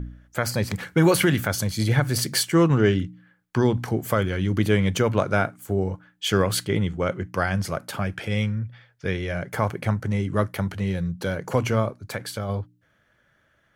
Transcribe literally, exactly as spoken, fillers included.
Fascinating. I mean, what's really fascinating is you have this extraordinary broad portfolio. You'll be doing a job like that for Swarovski, and you've worked with brands like Taiping, the uh, carpet company, rug company, and uh, Quadrat, the textile